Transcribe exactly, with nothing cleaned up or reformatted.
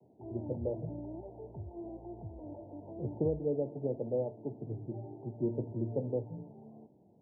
उसके बाद गाइस आपको क्या करना है, आपको फिर इसी पे क्लिक करना है।